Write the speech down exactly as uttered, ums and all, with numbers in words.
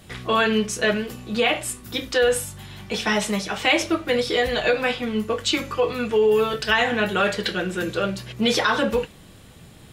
Und ähm, jetzt gibt es, ich weiß nicht, auf Facebook bin ich in irgendwelchen Booktube-Gruppen, wo dreihundert Leute drin sind und nicht alle Book